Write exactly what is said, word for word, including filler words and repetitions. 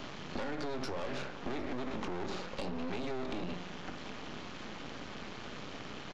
Miracle Drive, Redwood Grove, and Mayo Inn.